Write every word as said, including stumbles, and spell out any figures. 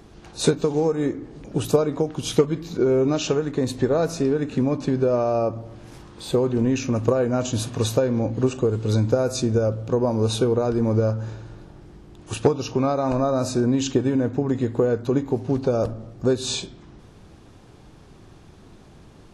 Sve to govori u stvari koliko će to biti naša velika inspiracija i veliki motiv da se ovdje u Nišu na pravi način suprotstavimo ruskoj reprezentaciji, da probamo da sve uradimo, da uz podršku naravno, nadam se, niške divne publike koja je toliko puta već